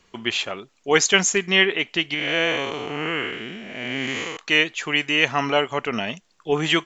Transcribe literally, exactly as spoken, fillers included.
চব্বিশ সাল ওয়েস্টার্ন সিডনির একটি কে ছুরি দিয়ে হামলার ঘটনায় অভিযুক্ত